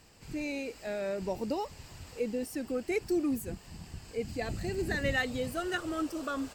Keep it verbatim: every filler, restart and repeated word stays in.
euh, Bordeaux et de ce côté Toulouse. Et puis après vous avez la liaison vers Montauban.